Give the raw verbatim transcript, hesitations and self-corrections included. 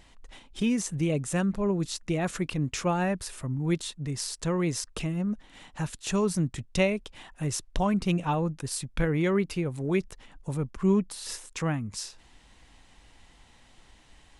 He is the example which the African tribes from which these stories came have chosen to take as pointing out the superiority of wit over brute strength.